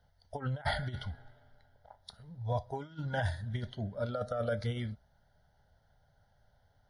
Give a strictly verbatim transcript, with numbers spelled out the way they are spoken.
Qul nahbitu. Wa qul nahbitu. Allah Ta'ala gave